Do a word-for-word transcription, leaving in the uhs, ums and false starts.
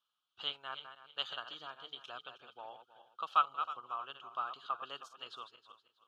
เพลงนั้นในขณะที่ทางเทคนิคแล้วเป็นเพลงวอล์กก็ฟังเหมือนคนเมาเล่นทูบาที่เขาไปเล่นในส่วน